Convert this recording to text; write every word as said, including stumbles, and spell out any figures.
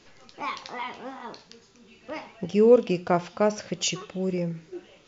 георгий кавказ хачапури